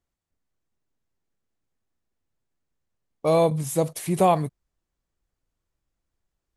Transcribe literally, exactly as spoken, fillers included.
اه بالظبط، في طعم.